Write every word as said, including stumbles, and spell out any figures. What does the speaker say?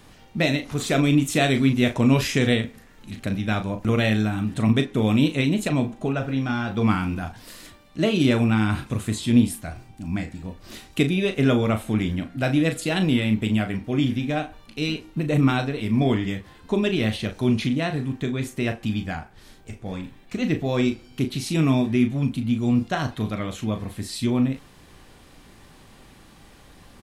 Bene, possiamo iniziare quindi a conoscere il candidato Lorella Trombettoni e iniziamo con la prima domanda. Lei è una professionista, un medico, che vive e lavora a Foligno. Da diversi anni è impegnata in politica ed è madre e moglie. Come riesce a conciliare tutte queste attività? E poi, crede poi che ci siano dei punti di contatto tra la sua professione